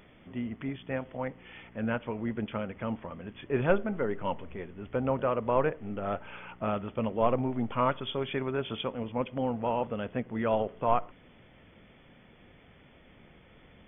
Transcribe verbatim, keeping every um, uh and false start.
D E P standpoint, and that's what we've been trying to come from. And it's, it has been very complicated. There's been no doubt about it, and uh, uh, there's been a lot of moving parts associated with this. There certainly was much more involved than I think we all thought.